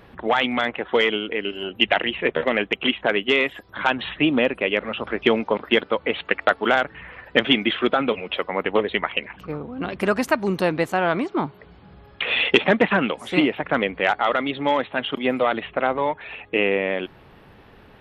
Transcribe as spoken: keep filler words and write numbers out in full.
Wyman, que fue el, el guitarrista, perdón, el teclista de Yes, Hans Zimmer, que ayer nos ofreció un concierto espectacular. En fin, disfrutando mucho, como te puedes imaginar. Qué bueno. Creo que está a punto de empezar ahora mismo. Está empezando, sí, sí exactamente. Ahora mismo están subiendo al estrado eh,